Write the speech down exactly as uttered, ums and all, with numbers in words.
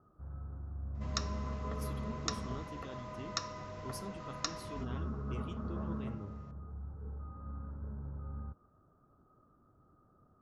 Elle se trouve dans son intégralité au sein du parc national Perito Moreno.